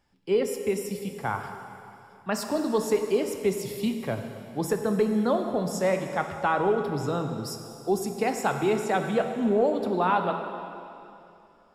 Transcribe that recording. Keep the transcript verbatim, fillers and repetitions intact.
Especificar. Mas quando você especifica, você também não consegue captar outros ângulos ou se quer saber se havia um outro lado.